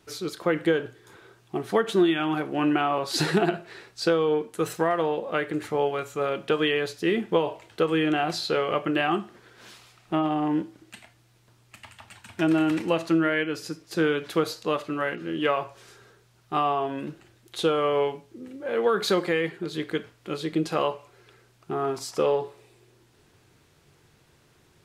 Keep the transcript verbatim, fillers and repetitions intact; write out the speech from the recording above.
This is quite good. Unfortunately, I only have one mouse, so the throttle I control with uh, W A S D, well, W and S, so up and down. Um, and then left and right is to, to twist left and right, yaw. Um, so it works okay, as you could, as you can tell. Uh, it's still